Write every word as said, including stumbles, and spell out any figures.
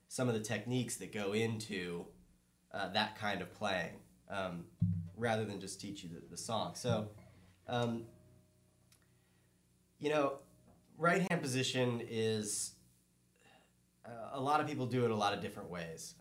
some of the techniques that go into uh, that kind of playing, um, rather than just teach you the, the song. So, um, you know, right hand position is, uh, a lot of people do it a lot of different ways.